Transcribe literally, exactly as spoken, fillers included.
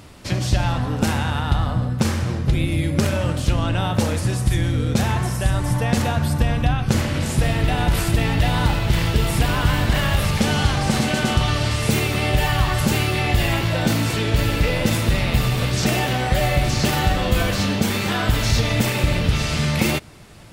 Shout loud, we will join our voices to that sound. Stand up, stand up, stand up, stand up. The time has come, so sing it out, sing an anthem to His name. A generation worshiping unchained.